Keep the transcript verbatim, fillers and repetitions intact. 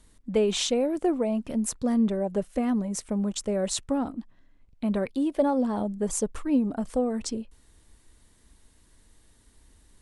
They share the rank and splendor of the families from which they are sprung, and are even allowed the supreme authority.